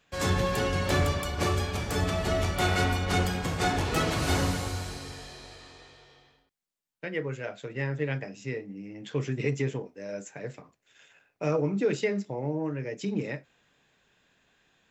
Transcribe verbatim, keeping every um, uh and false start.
张杰博士啊，首先非常感谢您抽时间接受我的采访。呃，我们就先从这个今年